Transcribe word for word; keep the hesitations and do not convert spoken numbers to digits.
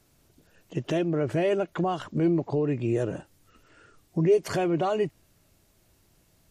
Dort haben wir einen Fehler gemacht, müssen wir korrigieren. Und jetzt kommen alle